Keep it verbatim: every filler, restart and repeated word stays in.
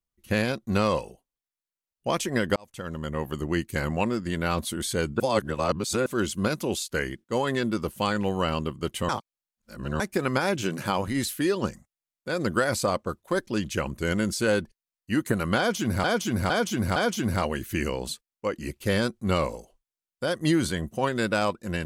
Can't know. Watching a golf tournament over the weekend, one of the announcers said Vogelaber's mental state going into the final round of the tournament. I mean, I can imagine how he's feeling. Then the grasshopper quickly jumped in and said, you can imagine, imagine, imagine, imagine how he feels, but you can't know. That musing pointed out an